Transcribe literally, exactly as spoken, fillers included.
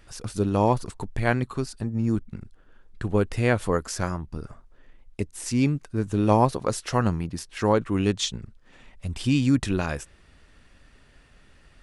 of the laws of Copernicus and Newton. To Voltaire, for example, it seemed that the laws of astronomy destroyed religion, and he utilized